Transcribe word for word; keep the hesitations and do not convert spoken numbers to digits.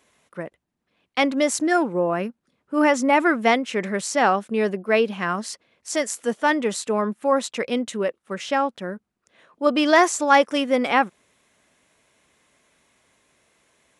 And Miss Milroy, who has never ventured herself near the great house since the thunderstorm forced her into it for shelter, will be less likely than ever